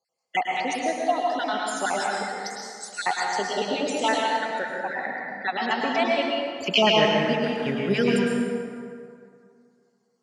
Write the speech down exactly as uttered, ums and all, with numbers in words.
At twister.com slash to get your slash comfort corner. Have a happy day. Together, we make you real.